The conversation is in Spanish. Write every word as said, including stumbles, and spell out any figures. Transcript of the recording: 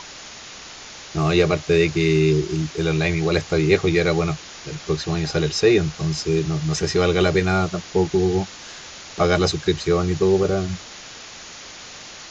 No, y aparte de que el, el online igual está viejo y ahora, bueno, el próximo año sale el seis, entonces no, no sé si valga la pena tampoco pagar la suscripción y todo para,